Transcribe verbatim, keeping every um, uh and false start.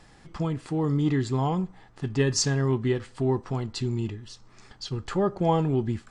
zero point four meters long, the dead center will be at four point two meters. So torque one will be